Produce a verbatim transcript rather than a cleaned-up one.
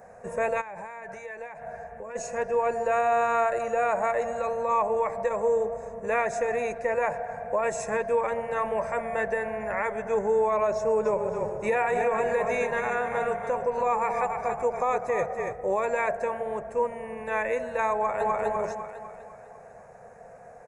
فلا هادي له، وأشهد أن لا إله إلا الله وحده لا شريك له، وأشهد أن محمدًا عبده ورسوله. يا أيها الذين آمنوا اتقوا الله حق تقاته ولا تموتن إلا وأنتم مسلمون.